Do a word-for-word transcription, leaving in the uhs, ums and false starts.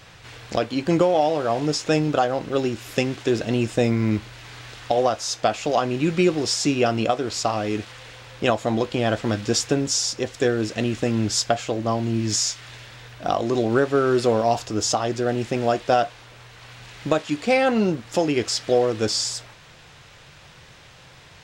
Like, you can go all around this thing, but I don't really think there's anything all that special. I mean, you'd be able to see on the other side, you know, from looking at it from a distance, if there's anything special down these uh, little rivers or off to the sides or anything like that. But you can fully explore this